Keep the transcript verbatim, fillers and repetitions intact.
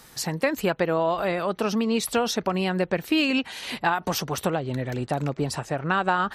sentencia, pero eh, otros ministros se ponían de perfil. Ah, por supuesto, la Generalitat no piensa hacer nada.